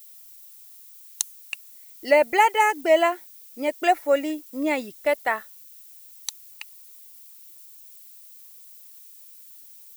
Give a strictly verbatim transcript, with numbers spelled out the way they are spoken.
Le Bladagbe la, nye kple foli miayi keta.